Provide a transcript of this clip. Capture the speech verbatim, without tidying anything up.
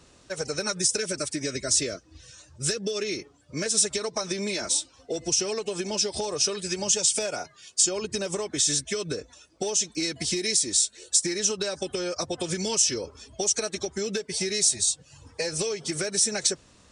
Δεν αντιστρέφεται αυτή η διαδικασία. Δεν μπορεί μέσα σε καιρό πανδημίας, όπου σε όλο το δημόσιο χώρο, σε όλη τη δημόσια σφαίρα, σε όλη την Ευρώπη συζητιόνται πώς οι επιχειρήσεις στηρίζονται από το, από το δημόσιο, πώς κρατικοποιούνται επιχειρήσεις, εδώ η κυβέρνηση να ξεπεράσει